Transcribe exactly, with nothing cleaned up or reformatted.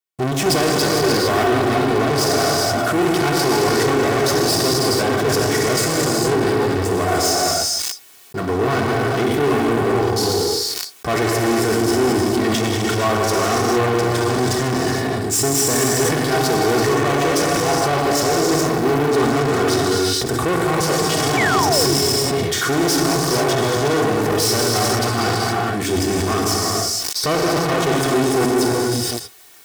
When you choose items that fit your body and your lifestyle, you create a category of wardrobe items that displays the benefits of dressing a little bit more for less. Number one, make your own rules. Project three thirty-three began changing closets around the world in twenty ten, and since then, different types of wardrobe projects have popped up with slightly different rules or numbers, but the core concept of challenge is the same. Each create a small collection of clothing for a set amount of time, usually three months. Start with Project three thirty-three.